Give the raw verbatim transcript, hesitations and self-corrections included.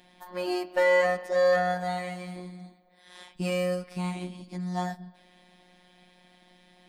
me better than you can love.